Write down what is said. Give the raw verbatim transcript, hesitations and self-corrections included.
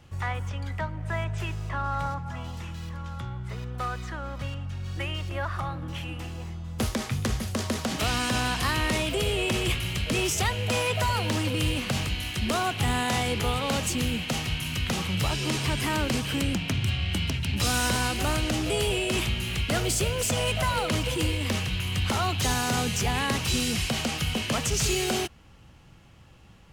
爱情当作佚佗面，真无趣味，你就放弃。我爱你，你闪避到位美，无代无志，无讲我骨偷偷离开。我问你，用心是倒位去，好到这去，我亲像。